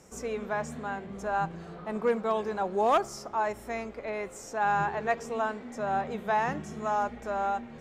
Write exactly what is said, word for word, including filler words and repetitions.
See investment uh, and Green Building Awards. I think it's uh, an excellent uh, event that uh,